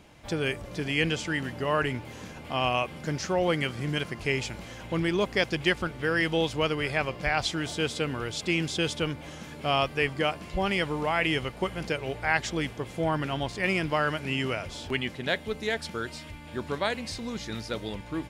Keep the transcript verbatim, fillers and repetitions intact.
to the to the industry regarding uh, controlling of humidification. When we look at the different variables, whether we have a pass-through system or a steam system, uh, they've got plenty of variety of equipment that will actually perform in almost any environment in the U S When you connect with the experts, you're providing solutions that will improve